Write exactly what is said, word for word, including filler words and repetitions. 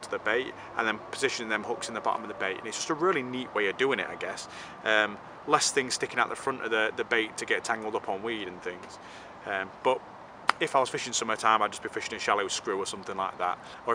to the bait and then positioning them hooks in the bottom of the bait. And it's just a really neat way of doing it, I guess. Um, less things sticking out the front of the, the bait to get tangled up on weed and things. Um, but if I was fishing summertime, I'd just be fishing a shallow screw or something like that. Or